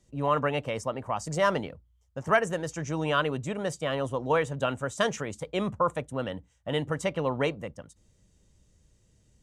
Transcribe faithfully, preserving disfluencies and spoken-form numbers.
You want to bring a case, let me cross-examine you. The threat is that Mister Giuliani would do to Miz Daniels what lawyers have done for centuries to imperfect women, and in particular rape victims.